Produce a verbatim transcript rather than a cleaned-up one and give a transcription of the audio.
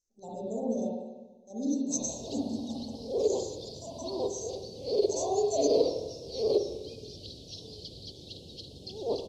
La memoria amica.